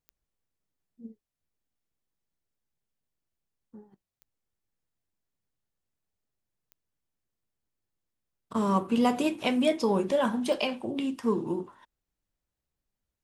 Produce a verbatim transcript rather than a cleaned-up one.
Ừ. Ừ. Ờ, Pilates em biết rồi, tức là hôm trước em cũng đi thử.